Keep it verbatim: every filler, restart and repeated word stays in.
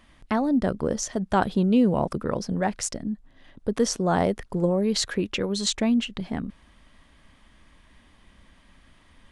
Alan Douglas had thought he knew all the girls in Rexton, but this lithe, glorious creature was a stranger to him.